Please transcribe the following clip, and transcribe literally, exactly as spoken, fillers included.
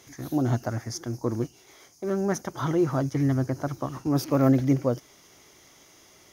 মনে হয় তারা ফেস টার্ন করবে এবং ম্যাচটা ভালোই হয় জেলে নেবে। তারপর ম্যাচ করে অনেক দিন পর